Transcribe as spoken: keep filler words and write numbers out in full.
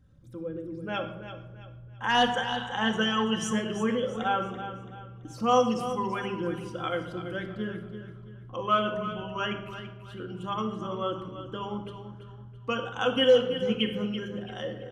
The winnings. Now, as, as as I always said, winning, um, songs for winnings are, are subjective. A lot of people like certain songs, a lot of people don't. But I'm gonna take it from you.